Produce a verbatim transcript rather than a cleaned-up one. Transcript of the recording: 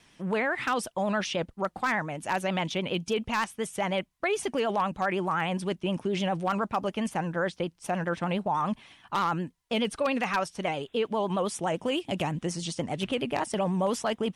warehouse ownership requirements. As I mentioned, it did pass the Senate basically along party lines with the inclusion of one Republican senator, State Senator Tony Hwang. Um, and it's going to the House today. It will most likely, again, this is just an educated guess, it'll most likely